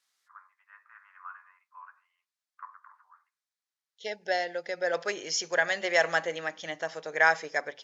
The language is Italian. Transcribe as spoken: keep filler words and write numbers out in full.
condividete vi rimane nei ricordi proprio profondi. Che bello, che bello. Poi sicuramente vi armate di macchinetta fotografica perché